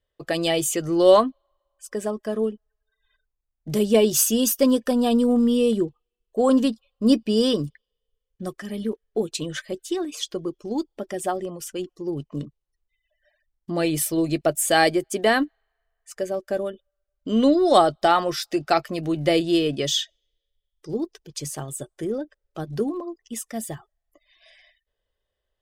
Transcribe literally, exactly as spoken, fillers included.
«Коня и седло», — сказал король. «Да я и сесть-то ни коня не умею, конь ведь не пень». Но королю очень уж хотелось, чтобы плут показал ему свои плутни. «Мои слуги подсадят тебя», — сказал король. «Ну, а там уж ты как-нибудь доедешь». Плут почесал затылок, подумал и сказал: